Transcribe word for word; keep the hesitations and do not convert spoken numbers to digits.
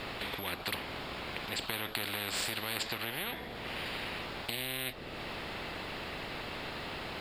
cuatro. Espero que les sirva este review. Eh,